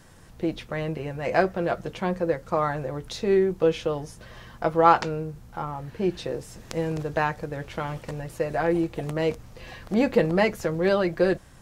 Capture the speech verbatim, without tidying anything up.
peach brandy, and they opened up the trunk of their car, and there were two bushels of rotten um, peaches in the back of their trunk, and they said, "Oh, you can make, you can make some really good